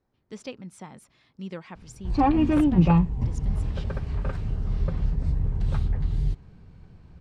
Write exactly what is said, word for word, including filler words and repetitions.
The statement says neither have received any special dispensation.